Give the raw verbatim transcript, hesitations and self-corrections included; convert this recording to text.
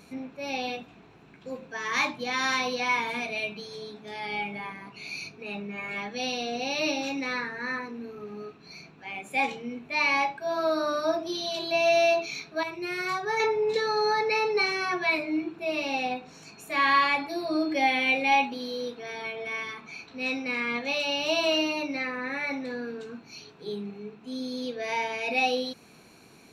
ಉಪಾಧ್ಯಾಯರಡಿಗಳ ನೆನವೇ ನಾನು ವಸಂತ ಕೋಗಿಲೆ ವನವನ್ನು ನೆನವಂತೆ ಸಾಧುಗಳಡಿಗಳ ನೆನವೇ ನಾನು ಇಂದಿವರೈ